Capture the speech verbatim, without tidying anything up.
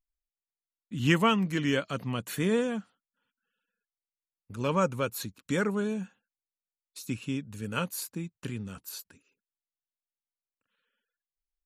Евангелие от Матфея, глава двадцать первая, стихи двенадцатый-тринадцатый.